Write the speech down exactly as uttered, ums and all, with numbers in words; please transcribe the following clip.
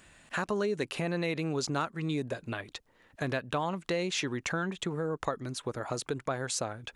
Happily, the cannonading was not renewed that night, and at dawn of day she returned to her apartments with her husband by her side.